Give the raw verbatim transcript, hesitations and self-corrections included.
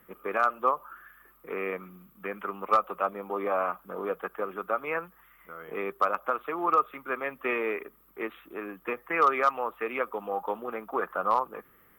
esperando. Eh, dentro de un rato también voy a me voy a testear yo también, eh, para estar seguro. Simplemente es el testeo, digamos, sería como, como una encuesta, ¿no?